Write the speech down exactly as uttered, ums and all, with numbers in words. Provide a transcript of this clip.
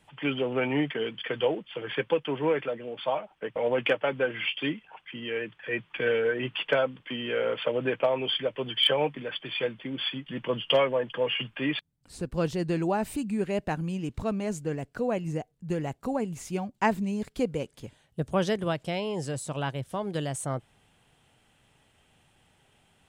plus de revenus que, que d'autres. Ça fait que c'est pas toujours avec la grosseur. Fait qu'on va être capable d'ajuster, puis être, être euh, équitable. Puis euh, ça va dépendre aussi de la production, puis de la spécialité aussi. Les producteurs vont être consultés. Ce projet de loi figurait parmi les promesses de la, coali- de la coalition Avenir Québec. Le projet de loi quinze sur la réforme de la santé